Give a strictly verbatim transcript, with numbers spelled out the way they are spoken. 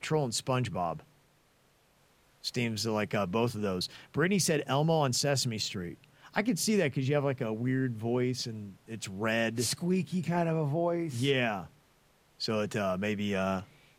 trolling SpongeBob. Seems like uh, both of those. Brittany said Elmo on Sesame Street. I could see that because you have like a weird voice and it's red. Squeaky kind of a voice. Yeah. So it uh, maybe... Uh,